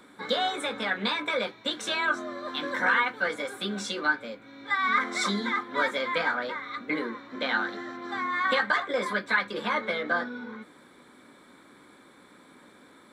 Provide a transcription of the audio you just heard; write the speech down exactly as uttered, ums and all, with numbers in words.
gaze at her mantle of pictures, and cry for the things she wanted. She was a very blue berry. Her butlers would try to help her, but